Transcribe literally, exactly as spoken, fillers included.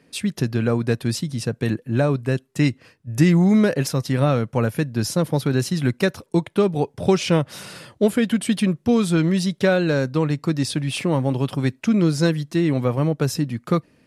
suite de Laudato Si qui s'appelle Laudate Deum. Elle sortira pour la fête de Saint-François d'Assise le quatre octobre prochain. On fait tout de suite une pause musicale dans l'écho des solutions avant de retrouver tous nos invités et on va vraiment passer du coq